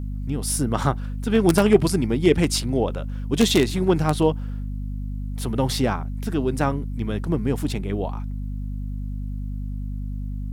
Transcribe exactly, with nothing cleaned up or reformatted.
你有事吗？这篇文章又不是你们业配请我的。我就写信问他说，什么东西啊？这个文章你们根本没有付钱给我啊。